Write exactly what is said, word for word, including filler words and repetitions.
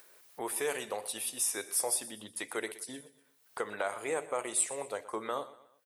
Ofer identifie cette sensibilité collective comme la réapparition d'un commun